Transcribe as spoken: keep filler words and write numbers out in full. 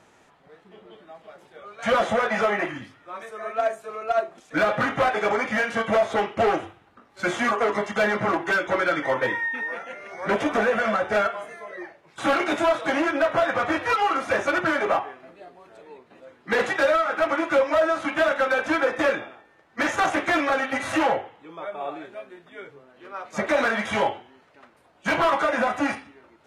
Tu as soi-disant une église. La plupart des Gabonais qui viennent chez toi sont pauvres. C'est sur eux que tu gagnes un peu le gain comme dans les corbeilles. Mais tu te lèves un matin, celui que tu vas soutenir n'a pas les papiers, tout le monde le sait, ce n'est plus un débat. Mais tu te lèves un matin pour dire que moi je soutiens la candidature de tel. Mais ça c'est quelle malédiction? C'est quelle malédiction? Je prends le cas des artistes.